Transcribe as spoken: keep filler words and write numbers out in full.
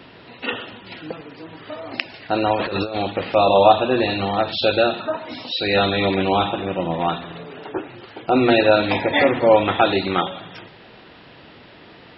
أنه تلزمه كفارة واحدة لأنه أفسد صيام يوم واحد من رمضان. أما إذا لم يكفر فهو محل إجماع.